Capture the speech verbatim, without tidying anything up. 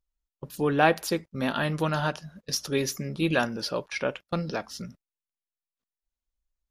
Obwohl Leipzig mehr Einwohner hat, ist Dresden die Landeshauptstadt von Sachsen.